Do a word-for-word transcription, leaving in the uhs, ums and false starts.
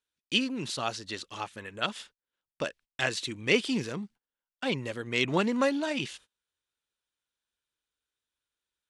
Eaten sausages often enough, but as to making them, I never made one in my life.